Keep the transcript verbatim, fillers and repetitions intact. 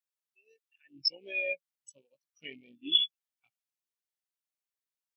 پنجم مسابقات پرمیر لیگ